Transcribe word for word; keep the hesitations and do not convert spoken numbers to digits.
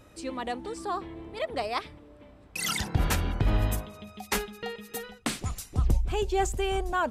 cium Madame Tussauds. Mirip nggak ya? Hey Justin, not